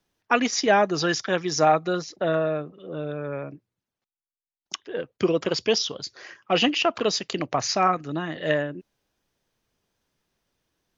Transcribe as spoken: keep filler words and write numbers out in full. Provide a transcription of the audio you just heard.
aliciadas ou escravizadas uh, uh, por outras pessoas. A gente já trouxe aqui no passado, né, é,